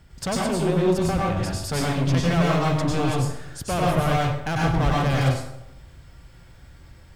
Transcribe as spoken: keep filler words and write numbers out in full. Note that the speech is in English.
Talk to Wheels podcast, so you can check it out on Spotify, Apple Podcasts,